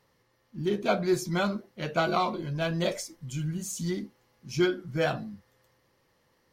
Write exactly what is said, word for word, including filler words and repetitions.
L'établissement est alors une annexe du lycée Jules Verne.